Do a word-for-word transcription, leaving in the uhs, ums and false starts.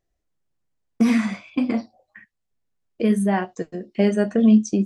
Exato, é exatamente